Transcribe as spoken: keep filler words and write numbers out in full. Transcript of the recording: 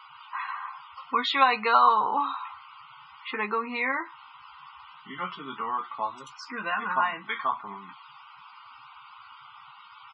Where should I go? Should I go here? You go to the door of the closet. Screw them, I hide. They come from...